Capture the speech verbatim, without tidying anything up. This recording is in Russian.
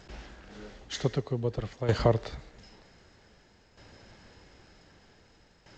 Что такое Butterfly Heart?